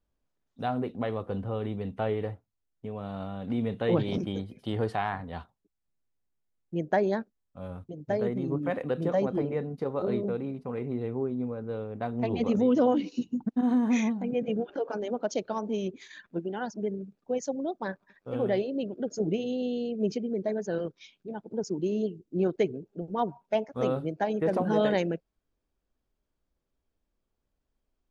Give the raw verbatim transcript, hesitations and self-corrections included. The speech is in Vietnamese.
Đang định bay vào Cần Thơ đi miền Tây đây, nhưng mà đi miền Tây Ui, thì thì thì hơi xa nhỉ. miền Tây á? Ờ, Miền miền Tây Tây đi vui thì phết đấy. Đợt miền trước Tây mà thì thanh niên chưa vợ thì ừ, tớ đi trong đấy thì thấy vui, nhưng mà giờ đang thanh rủ niên thì vợ đi. vui thôi. Thanh niên thì vui thôi, còn nếu mà có trẻ con thì bởi vì nó là miền quê sông nước mà. Thế hồi Ờ, đấy mình cũng được rủ đi, mình chưa đi miền Tây bao giờ nhưng mà cũng được rủ đi nhiều tỉnh đúng không, ven các tỉnh ờ, miền Tây, thế Cần trong miền Thơ Tây, này mà.